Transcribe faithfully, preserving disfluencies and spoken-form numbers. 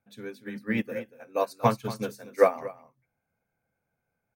to his rebreather and lost consciousness and drowned.